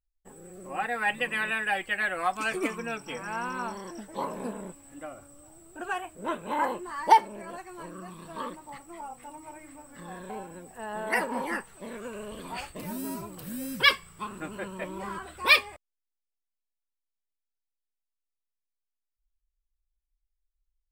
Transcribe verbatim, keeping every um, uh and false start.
ഓരോ വലിയ തേവലുണ്ട് അയച്ചേട്ടാ രോമം കേൾക്കുന്ന നോക്കി എന്തോ